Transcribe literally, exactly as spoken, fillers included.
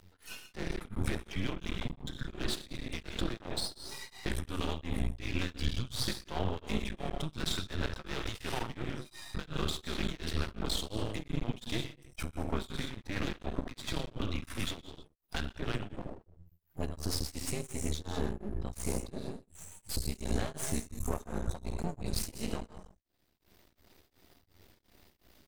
L'ouverture du respect de tolérance. Elle vous donne rendez-vous dès lundi douze septembre et durant toute la semaine à travers différents lieux. Manos, Cueillez, La Poisson et Moutier. Je vous propose de l'écouter répondre aux questions des Frissons. Anne Perrin. Alors, ce société, c'est déjà dans ces deux sociétés-là, c'est pouvoir prendre des cours, mais aussi des dents.